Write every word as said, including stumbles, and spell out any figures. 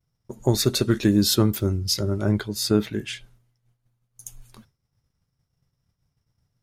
Also typically use swim fins and an ankle surf leash.